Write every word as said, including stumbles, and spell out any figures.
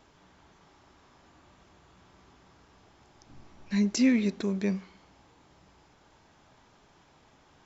найди в ютубе